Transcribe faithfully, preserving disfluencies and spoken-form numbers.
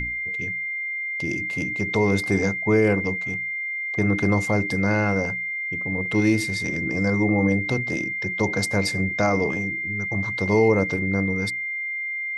que, que, que, que todo esté de acuerdo, que, que, no, que no falte nada. Y como tú dices, en, en algún momento te, te toca estar sentado en, en la computadora terminando de